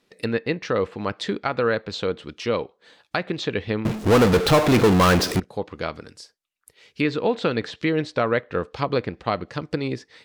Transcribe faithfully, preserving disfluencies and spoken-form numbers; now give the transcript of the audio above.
In the intro for my two other episodes with Joe, I consider him one of the top legal minds in corporate governance. He is also an experienced director of public and private companies